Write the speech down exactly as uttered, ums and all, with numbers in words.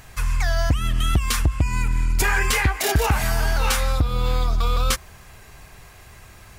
Turn down for what?